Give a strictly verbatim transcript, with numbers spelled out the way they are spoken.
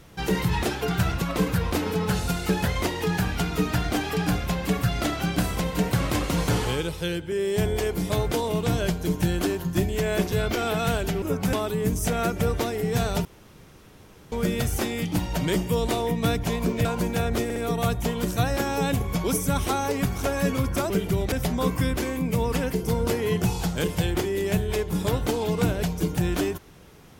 ارحبي اللي بحضورك تمتلي الدنيا جمال ودار ينسى بضياف ويسيج مقبلة وما كنا من أميرات الخيال والسحايب خيل وترقم في موكب النور الطويل. ارحبي اللي بحضورك